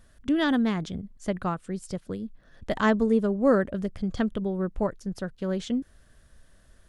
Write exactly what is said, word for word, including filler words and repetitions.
"Do not imagine," said Godfrey stiffly, "that I believe a word of the contemptible reports in circulation.